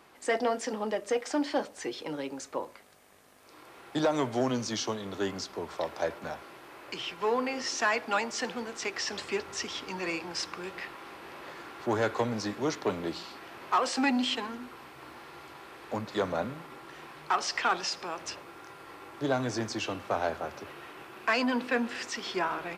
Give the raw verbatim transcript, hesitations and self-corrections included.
Seit neunzehnhundertsechsundvierzig in Regensburg. Wie lange wohnen Sie schon in Regensburg, Frau Peitner? Ich wohne seit neunzehnhundertsechsundvierzig in Regensburg. Woher kommen Sie ursprünglich? Aus München. Und Ihr Mann? Aus Karlsbad. Wie lange sind Sie schon verheiratet? einundfünfzig Jahre.